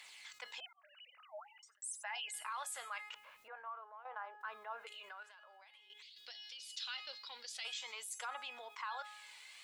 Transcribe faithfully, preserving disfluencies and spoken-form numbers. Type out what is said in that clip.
The people who go into the space, Alison, like, you're not alone. I, I know that you know that already, but this type of conversation is going to be more palatable.